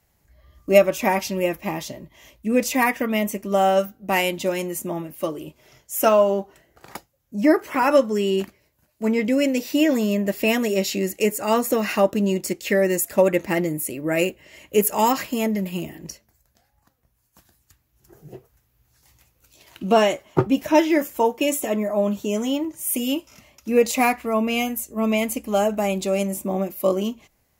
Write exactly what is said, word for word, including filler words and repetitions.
We have attraction, we have passion. You attract romantic love by enjoying this moment fully. So you're probably, when you're doing the healing, the family issues, it's also helping you to cure this codependency, right? It's all hand in hand. But because you're focused on your own healing, see, you attract romance, romantic love by enjoying this moment fully.